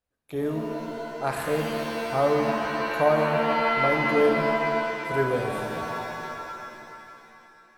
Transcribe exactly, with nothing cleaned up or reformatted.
Gyw, achub, hawdd, coen, maen gwyn, friwydd.